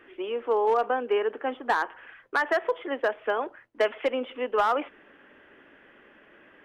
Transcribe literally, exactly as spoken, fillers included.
ou a bandeira do candidato. Mas essa utilização deve ser individual e